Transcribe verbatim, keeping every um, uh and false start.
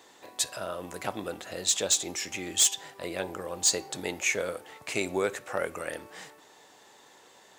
Um, the government has just introduced a Younger Onset Dementia Key Worker program.